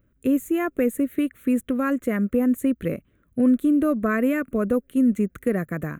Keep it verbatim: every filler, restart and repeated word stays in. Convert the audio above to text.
Asia Pacific fistball championship ᱨᱮ ᱩᱱᱠᱤᱱ ᱫᱚ ᱵᱟᱨᱭᱟ ᱯᱚᱫᱚᱠ ᱠᱤᱱ ᱡᱤᱛᱠᱟᱹᱨ ᱟᱠᱟᱫᱟ ᱾